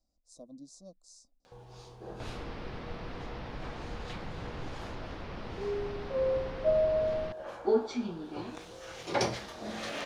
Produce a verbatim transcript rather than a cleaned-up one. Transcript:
seventy-six. 오 층입니다.